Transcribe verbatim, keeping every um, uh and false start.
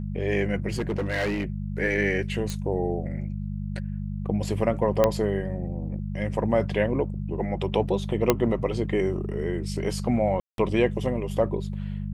Eh, me parece que también hay eh, hechos con, como si fueran cortados en, en forma de triángulo, como totopos, que creo que me parece que es, es como tortilla que usan en los tacos.